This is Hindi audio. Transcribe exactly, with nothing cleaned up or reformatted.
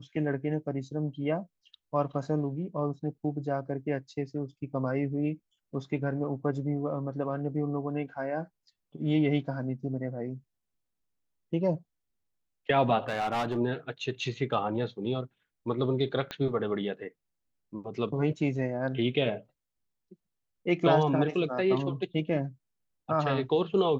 उसके लड़के ने परिश्रम किया और फसल उगी और उसने खूब जा करके अच्छे से उसकी कमाई हुई, उसके घर में उपज भी हुआ, मतलब अन्न भी उन लोगों ने खाया। तो ये यही कहानी थी मेरे भाई। ठीक है। क्या बात है यार, आज हमने अच्छी अच्छी सी कहानियां सुनी, और मतलब उनके क्रक्स भी बड़े बढ़िया थे। मतलब वही चीज है यार। ठीक है। एक तो लास्ट मेरे कहानी को लगता है सुनाता ये हूँ, छोटे। ठीक है। हाँ अच्छा, हाँ। एक और सुनाओगे?